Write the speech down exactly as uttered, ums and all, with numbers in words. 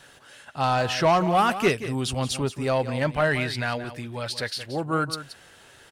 Uh, Sean Lockett, who was once with the Albany Empire, he's now with the West Texas Warbirds.